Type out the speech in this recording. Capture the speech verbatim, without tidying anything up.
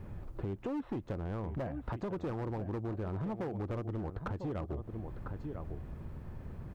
되게 쫄 수 있잖아요. 네. 다짜고짜 영어로 막 물어보는데 나는 하나도 못 알아들으면 어떡하지? 라고.